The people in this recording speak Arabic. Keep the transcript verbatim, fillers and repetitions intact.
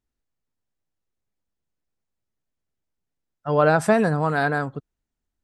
هو انا فعلا هو انا انا كنت